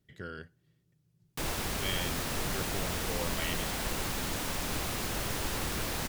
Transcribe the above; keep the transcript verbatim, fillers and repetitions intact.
kicker when you're going for Miami.